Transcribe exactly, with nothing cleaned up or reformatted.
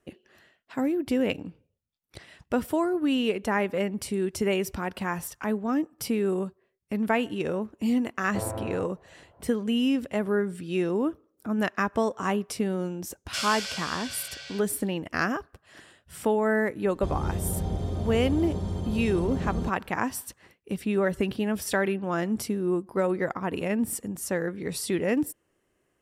How are you doing? Before we dive into today's podcast, I want to invite you and ask you to leave a review on the Apple iTunes podcast listening app for Yoga Boss. When you have a podcast, if you are thinking of starting one to grow your audience and serve your students,